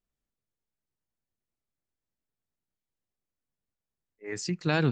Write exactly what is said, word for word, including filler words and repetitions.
Eh, sí, claro,